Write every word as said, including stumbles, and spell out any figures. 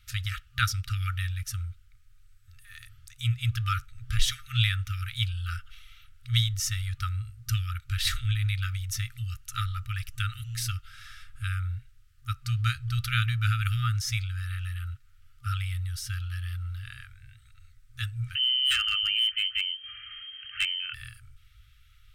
för hjärta som tar det liksom in, inte bara personligen tar illa vid sig utan tar personligen illa vid sig åt alla på läktaren också. Um, att då, då tror jag du behöver ha en Silver eller en Alenius eller en, en